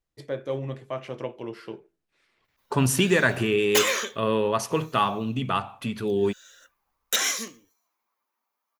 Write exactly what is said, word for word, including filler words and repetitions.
rispetto a uno che faccia troppo lo show. Considera che uh, ascoltavo un dibattito